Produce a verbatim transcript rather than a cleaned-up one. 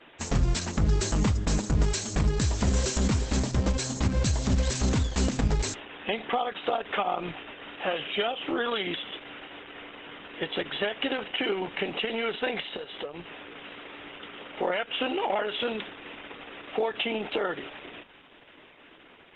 Ink Products dot com has just released its Executive two Continuous Ink System for Epson Artisan fourteen thirty.